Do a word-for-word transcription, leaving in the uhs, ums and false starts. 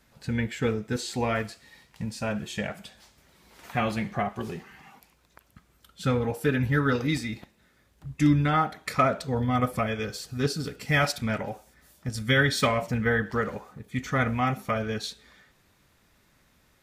to make sure that this slides inside the shaft housing properly. So it'll fit in here real easy. Do not cut or modify this. This is a cast metal. It's very soft and very brittle. If you try to modify this,